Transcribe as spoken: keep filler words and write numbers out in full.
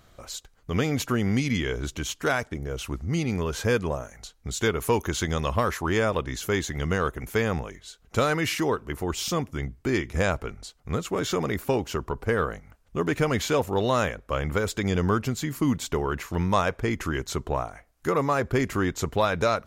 The mainstream media is distracting us with meaningless headlines instead of focusing on the harsh realities facing American families. Time is short before something big happens, and that's why so many folks are preparing. They're becoming self-reliant by investing in emergency food storage from My Patriot Supply. Go to my patriot supply dot